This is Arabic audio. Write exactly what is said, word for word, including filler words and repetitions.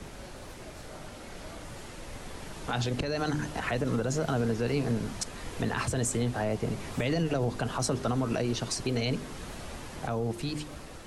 عشان كده دايما حياه المدرسه انا بالنسبه لي من من احسن السنين في حياتي يعني، بعيدا لو كان حصل تنمر لاي شخص فينا يعني، او في